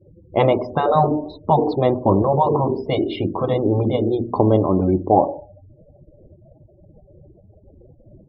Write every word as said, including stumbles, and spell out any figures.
An external spokesman for Noble Group said she couldn't immediately comment on the report.